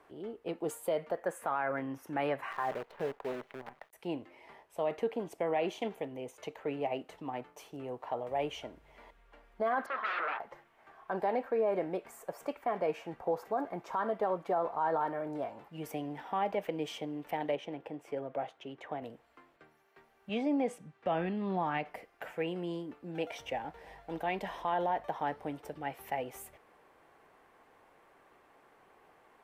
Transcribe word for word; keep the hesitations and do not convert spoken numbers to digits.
it was said that the sirens may have had a turquoise-like skin. So I took inspiration from this to create my teal coloration. Now to highlight. I'm going to create a mix of stick foundation, porcelain and China Doll gel eyeliner and yang using high definition foundation and concealer brush G twenty. Using this bone-like creamy mixture, I'm going to highlight the high points of my face.